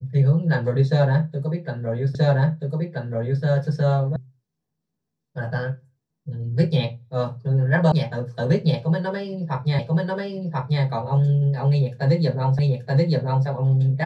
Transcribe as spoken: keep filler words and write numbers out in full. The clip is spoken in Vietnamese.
Thiên hướng làm producer đã, tôi có biết làm producer đã, tôi có biết làm producer sơ sơ là ta ừ, viết nhạc, ờ, rapper nhạc tự tự viết nhạc có mấy nó mới thật nha, có mấy nó mới thật nha, còn ông ông nghe nhạc ta viết giùm ông, nghe nhạc ta viết giùm ông xong ông